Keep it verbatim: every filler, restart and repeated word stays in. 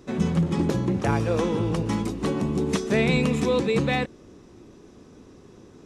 And I know things will be better.